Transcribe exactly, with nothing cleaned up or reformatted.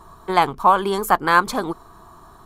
แหล่งเพาะเลี้ยงสัตว์น้ำเชิง